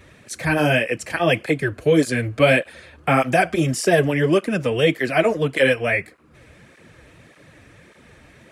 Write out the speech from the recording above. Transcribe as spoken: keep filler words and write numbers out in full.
it's kind of it's kind of like pick your poison. But um, that being said, when you're looking at the Lakers, I don't look at it like